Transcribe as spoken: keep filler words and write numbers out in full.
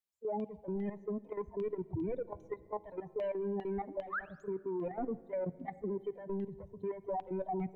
Si antes también siempre salir el primero consejo para la ciudadanía del norte de alta resolutividad, usted va a significar un dispositivo que va a tener la